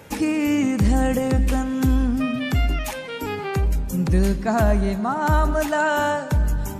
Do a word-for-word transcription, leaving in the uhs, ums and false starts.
की धड़कन दिल का ये मामला